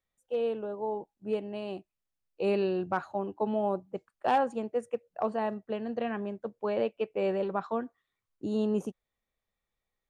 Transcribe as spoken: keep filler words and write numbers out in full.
que luego viene el bajón como de picada, sientes que, o sea, en pleno entrenamiento puede que te dé el bajón y ni siquiera